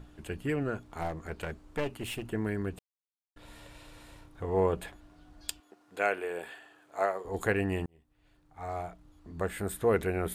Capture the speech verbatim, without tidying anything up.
медитативно, а это опять ищите мои материалы. Вот. Далее о укоренении. А большинство, это